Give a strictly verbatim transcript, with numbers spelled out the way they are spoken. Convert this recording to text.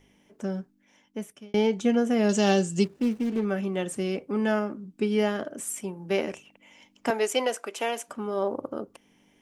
To Es que yo no sé, o sea, es difícil imaginarse una vida sin ver. En cambio, sin escuchar es como,